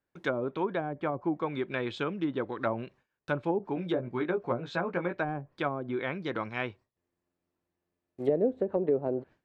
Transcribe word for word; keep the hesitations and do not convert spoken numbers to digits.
hỗ trợ tối đa cho khu công nghiệp này sớm đi vào hoạt động. Thành phố cũng dành quỹ đất khoảng sáu trăm héc ta cho dự án giai đoạn hai. Nhà nước sẽ không điều hành